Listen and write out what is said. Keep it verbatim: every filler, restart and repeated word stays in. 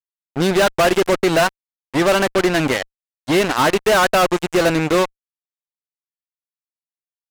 ನೀವ್ಯಾಕೆ ಬಾಡಿಗೆ ಕೊಟ್ಟಿಲ್ಲ? ವಿವರಣೆ ಕೊಡಿ ನಂಗೆ. ಏನ್ ಆಡಿದ್ದೇ ಆಟ ಆಗೋಗಿದ್ಯಲ್ಲ ನಿಮ್ದು.